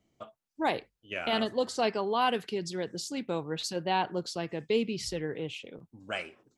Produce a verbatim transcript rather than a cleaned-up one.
Right. Yeah. And it looks like a lot of kids are at the sleepover. So that looks like a babysitter issue. Right.